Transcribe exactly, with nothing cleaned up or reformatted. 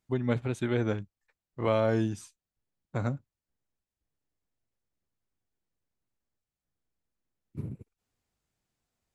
Bom demais pra ser verdade. Mas. Aham.